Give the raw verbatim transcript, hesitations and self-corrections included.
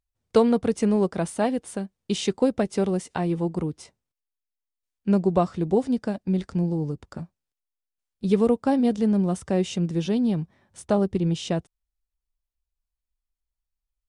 Томно протянула красавица и щекой потерлась о его грудь. На губах любовника мелькнула улыбка. Его рука медленным ласкающим движением стала перемещаться